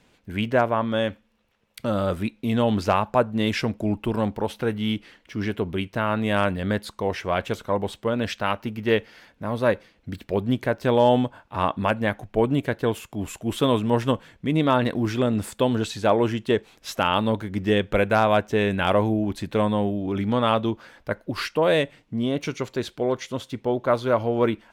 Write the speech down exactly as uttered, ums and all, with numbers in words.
vydávame v inom západnejšom kultúrnom prostredí, či už je to Británia, Nemecko, Švajčiarsko alebo Spojené štáty, kde naozaj byť podnikateľom a mať nejakú podnikateľskú skúsenosť možno minimálne už len v tom, že si založíte stánok, kde predávate na rohu citrónovú limonádu, tak už to je niečo, čo v tej spoločnosti poukazuje a hovorí,